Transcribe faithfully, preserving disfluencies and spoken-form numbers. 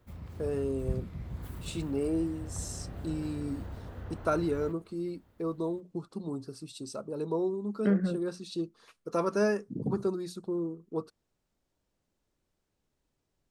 é, chinês e italiano que eu não curto muito assistir, sabe? Alemão eu nunca Uhum. cheguei a assistir. Eu tava até comentando isso com outro